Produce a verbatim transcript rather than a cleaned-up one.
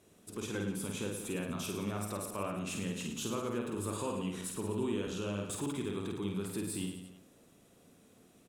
W bezpośrednim sąsiedztwie naszego miasta spalarni śmieci. Przewaga wiatrów zachodnich spowoduje, że skutki tego typu inwestycji